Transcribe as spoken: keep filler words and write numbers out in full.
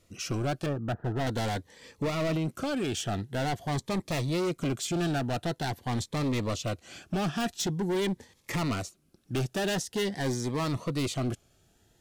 شهرت بسزا دارد و اولین کارشان در افغانستان تهیه کلکسیون نباتات افغانستان می باشد. ما هر چی بگوییم کم است. بهتر است که از زبان خودشان